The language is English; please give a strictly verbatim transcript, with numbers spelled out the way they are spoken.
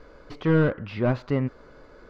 Mister Justin